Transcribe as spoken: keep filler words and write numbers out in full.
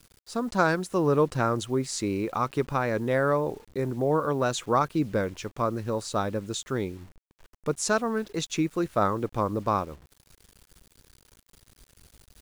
Sometimes the little towns we see occupy a narrow and more or less rocky bench upon the hillside of the stream, but settlement is chiefly found upon the bottom.